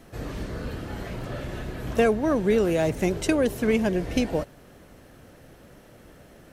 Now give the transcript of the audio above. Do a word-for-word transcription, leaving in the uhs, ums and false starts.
There were really, I think, two or three hundred people.